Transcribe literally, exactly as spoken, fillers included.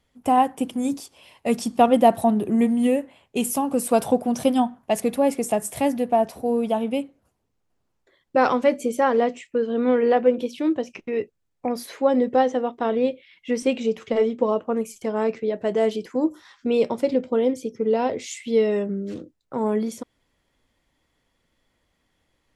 ta technique euh, qui te permet d'apprendre le mieux et sans que ce soit trop contraignant? Parce que toi, est-ce que ça te stresse de pas trop y arriver? Bah, en fait, c'est ça. Là, tu poses vraiment la bonne question parce que, en soi, ne pas savoir parler, je sais que j'ai toute la vie pour apprendre, et cetera, qu'il n'y a pas d'âge et tout. Mais en fait, le problème, c'est que là, je suis euh, en licence.